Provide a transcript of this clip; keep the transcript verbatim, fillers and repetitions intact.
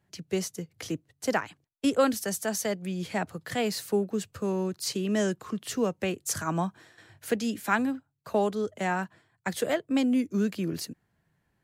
de bedste klip til dig. I onsdags der satte vi her på Kreds fokus på temaet kultur bag tremmer, fordi fangekortet er aktuelt med en ny udgivelse.